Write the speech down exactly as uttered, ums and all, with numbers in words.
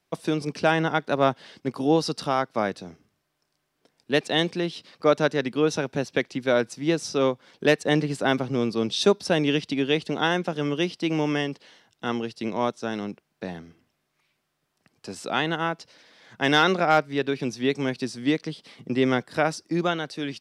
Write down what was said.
für uns ein kleiner Akt, aber eine große Tragweite. Letztendlich, Gott hat ja die größere Perspektive als wir, so letztendlich ist einfach nur so ein Schubser in die richtige Richtung, einfach im richtigen Moment am richtigen Ort sein und bam. Das ist eine Art. Eine andere Art, wie er durch uns wirken möchte, ist wirklich, indem er krass übernatürlich